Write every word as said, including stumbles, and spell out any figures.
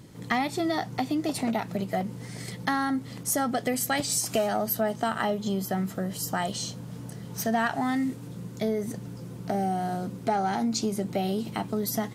And it turned out, I think they turned out pretty good. Um, so, but they're slice scale, so I thought I would use them for slice. So that one is uh, Bella, and she's a bay, Appaloosa.